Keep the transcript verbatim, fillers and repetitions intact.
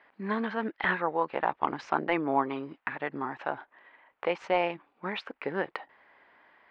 None of them ever will get up on a Sunday morning, added Martha. They say, where's the good?